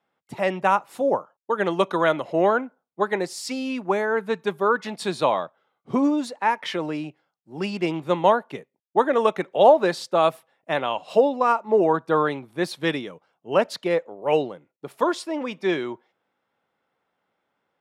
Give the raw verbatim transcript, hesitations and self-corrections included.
ten point four. We're going to look around the horn. We're going to see where the divergences are. Who's actually leading the market? We're going to look at all this stuff and a whole lot more during this video. Let's get rolling. The first thing we do